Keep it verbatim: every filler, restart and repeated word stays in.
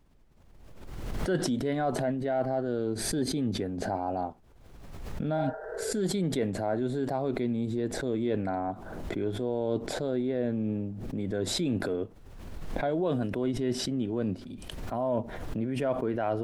这几天要参加他的视性检查啦。那视性检查就是他会给你一些测验啊，比如说测验你的性格，他会问很多一些心理问题，然后你必须要回答说